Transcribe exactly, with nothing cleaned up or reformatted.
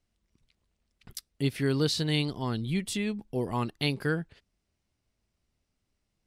If you're listening on YouTube or on Anchor,